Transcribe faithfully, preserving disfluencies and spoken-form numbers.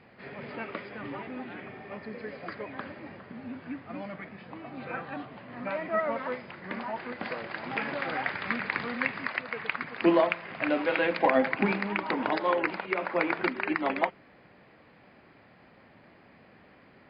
Stand up, stand up. One, two, three, let's go. I don't want to break your shot. Now you can cooperate. You can cooperate. We're making sure that the people... Pull up and I'm going for our queen from Hello, Hiya, Kwai, from Inamok.